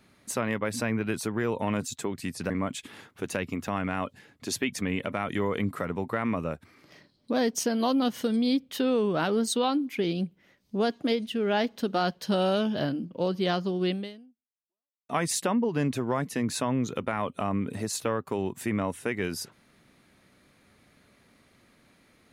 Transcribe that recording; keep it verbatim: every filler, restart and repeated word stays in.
signing up by saying that it's a real honour to talk to you today. Much for taking time out to speak to me about your incredible grandmother. Well, it's an honour for me too. I was wondering, what made you write about her and all the other women? I stumbled into writing songs about um, historical female figures.